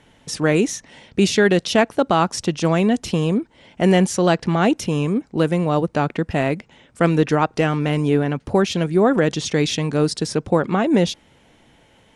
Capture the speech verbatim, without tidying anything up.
this race, be sure to check the box to join a team and then select My Team, Living Well with Doctor Peg, from the drop-down menu, and a portion of your registration goes to support my mission